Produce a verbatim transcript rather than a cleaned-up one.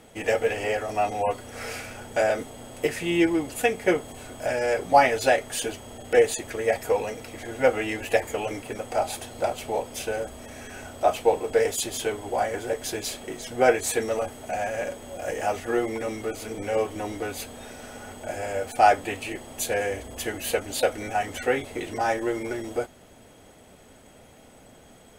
you never hear on analog. Um, if you think of uh, Wires-X as basically Echolink, if you've ever used Echolink in the past, that's what uh, that's what the basis of Wires-X is. It's very similar. Uh, it has room numbers and node numbers. Uh, five digit uh, two seven seven nine three is my room number.